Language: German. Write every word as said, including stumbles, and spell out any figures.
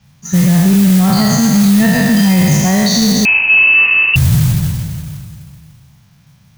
Fridolin Nordhessen im nördlichen Teil des Waldes